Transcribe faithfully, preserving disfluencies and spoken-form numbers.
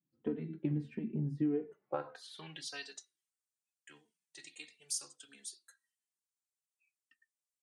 He studied chemistry in Zurich but soon decided to dedicate himself to music.